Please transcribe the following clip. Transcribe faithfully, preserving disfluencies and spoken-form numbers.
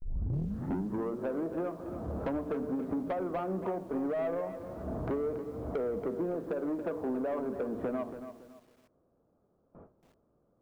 Los servicios somos el principal banco privado que, eh, que tiene servicios jubilados y pensionados.